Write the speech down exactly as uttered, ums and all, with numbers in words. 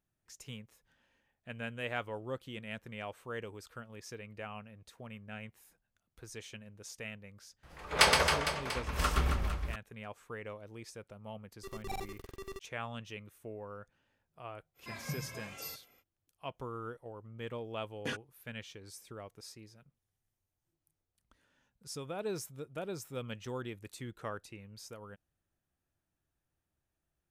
sixteenth. And then they have a rookie in Anthony Alfredo, who's currently sitting down in twenty-ninth position in the standings. It certainly doesn't seem like Anthony Alfredo, at least at the moment, is going to be challenging for uh, consistent upper or middle level finishes throughout the season. So that is the, that is the majority of the two car teams that we're going